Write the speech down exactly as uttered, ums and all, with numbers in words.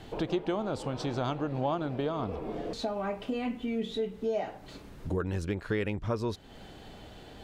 To keep doing this when she's one hundred and one and beyond. So I can't use it yet. Gordon has been creating puzzles